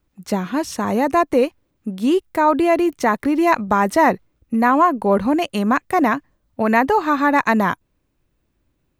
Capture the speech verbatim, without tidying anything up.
ᱡᱟᱦᱟᱸ ᱥᱟᱭᱟᱫ ᱟᱛᱮ ᱜᱤᱜ ᱠᱟᱹᱣᱰᱤᱭᱟᱹᱨᱤ ᱪᱟᱹᱠᱨᱤ ᱨᱮᱭᱟᱜ ᱵᱟᱡᱟᱨ ᱱᱟᱶᱟ ᱜᱚᱲᱦᱚᱱᱮ ᱮᱢᱟᱜ ᱠᱟᱱᱟ ᱚᱱᱟ ᱫᱚ ᱦᱟᱦᱟᱲᱟᱜ ᱟᱱᱟᱜ ᱾